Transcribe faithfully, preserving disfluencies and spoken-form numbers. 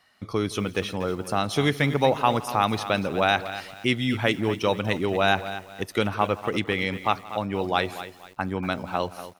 include some additional overtime. So if you think about how much time we spend at work, if you hate your job and hate your work, it's going to have a pretty big impact on your life and your mental health.